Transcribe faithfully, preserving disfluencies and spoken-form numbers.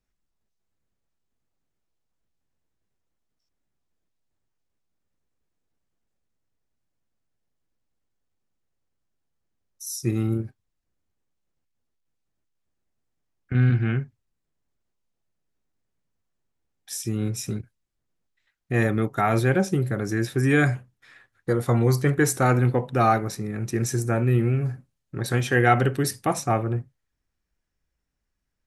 Sim. Uhum. Sim, sim. É, meu caso era assim, cara. Às vezes fazia aquela famosa tempestade no copo da água, assim, né? Não tinha necessidade nenhuma, mas só enxergava depois que passava, né?